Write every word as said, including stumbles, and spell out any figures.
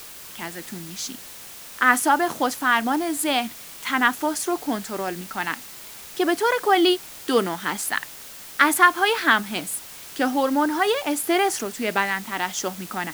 که ازتون میشین. اعصاب خودفرمان ذهن تنفس رو کنترل میکنن که به طور کلی دو نوع هستن. عصب‌های همحس که هورمون‌های استرس رو توی بدن ترشح میکنن